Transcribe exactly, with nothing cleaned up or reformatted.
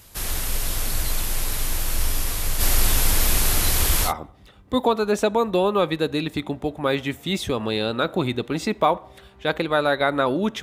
carro. Por conta desse abandono, a vida dele fica um pouco mais difícil amanhã na corrida principal, já que ele vai largar na última